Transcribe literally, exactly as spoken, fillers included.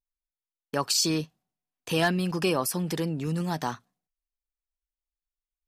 역시 대한민국의 여성들은 유능하다.